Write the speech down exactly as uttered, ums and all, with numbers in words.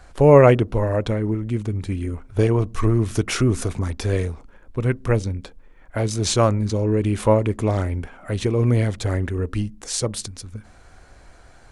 Before I depart, I will give them to you. They will prove the truth of my tale. But at present, as the sun is already far declined, I shall only have time to repeat the substance of it.